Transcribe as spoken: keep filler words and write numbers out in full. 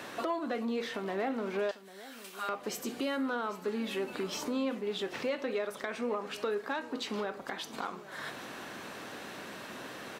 Потом в дальнейшем, наверное, уже постепенно, ближе к весне, ближе к лету, я расскажу вам, что и как, почему я пока что там